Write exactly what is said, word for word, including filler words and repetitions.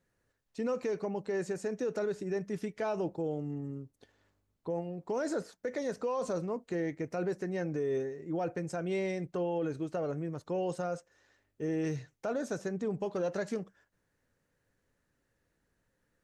sino que como que se ha sentido tal vez identificado con, con, con esas pequeñas cosas, ¿no? Que, que tal vez tenían de igual pensamiento, les gustaban las mismas cosas, eh, tal vez se ha sentido un poco de atracción.